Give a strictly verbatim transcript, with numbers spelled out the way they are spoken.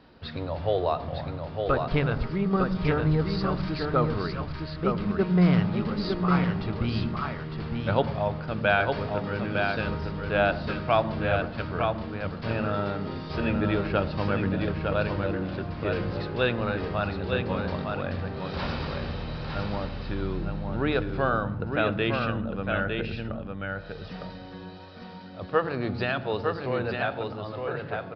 Asking a whole lot more. A whole but lot can a three-month journey of self-discovery make you the man you aspire to be? I hope I'll come back with a renewed sense that the problem we have a problem we have a plan on sending video shots home every video shot, letting letters to the kids, explaining what I'm finding is going one way. I want to reaffirm the foundation of America is strong. A perfect example is the story that happened on the first